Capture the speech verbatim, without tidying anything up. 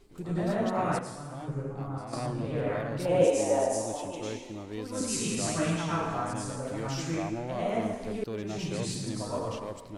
Gdje smo šta naravno pregovarao smo s budućim projektima vezanim za još hramova na teritoriji naše opštine, imala vaša opština